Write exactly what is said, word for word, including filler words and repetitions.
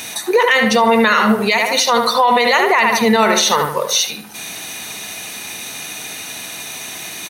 طول انجام مأموریتشان کاملا در کنارشان باشید.